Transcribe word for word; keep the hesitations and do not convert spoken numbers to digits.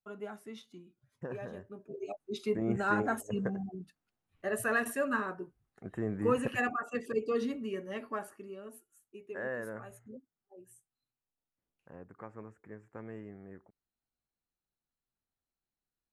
hora de assistir. E a gente não podia assistir sim, nada sim. assim muito. Era selecionado. Entendi. Coisa que era para ser feita hoje em dia, né? Com as crianças. E tem muitos era. pais que não faz. A educação das crianças está meio, meio